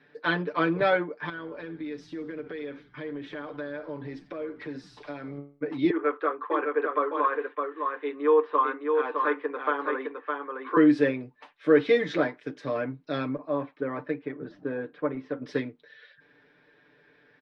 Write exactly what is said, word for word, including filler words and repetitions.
and I know how envious you're going to be of Hamish out there on his boat, because um, you have done quite a bit of boat life, of boat life in your time. In your uh, time, taking the family, uh, taking the family cruising for a huge length of time. Um, after I think it was the twenty seventeen